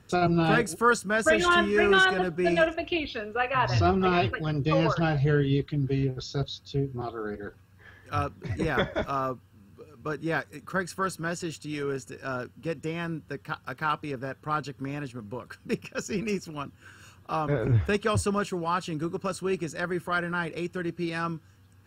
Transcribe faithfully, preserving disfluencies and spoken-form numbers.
some night, Craig's first message on, to you is going to be the notifications. I got it. Some night like when Dan's not here, you can be a substitute moderator. Uh, yeah, uh, but yeah, Craig's first message to you is to uh, get Dan the co a copy of that project management book because he needs one. Um, thank you all so much for watching. Google Plus Week is every Friday night, eight thirty p m